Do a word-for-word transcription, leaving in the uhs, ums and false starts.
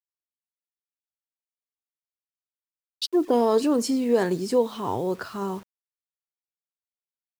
是的，这种亲戚远离就好，我靠。